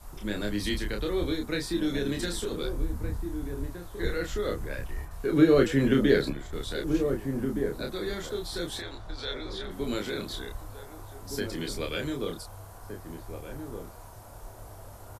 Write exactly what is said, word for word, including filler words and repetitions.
О визите которого вы просили уведомить особо. Хорошо, Гарри. Вы очень любезны, что сообщили. Вы очень любезны. А то я что-то совсем зарылся в бумаженце. С этими словами, лорд. С этими словами, лорд.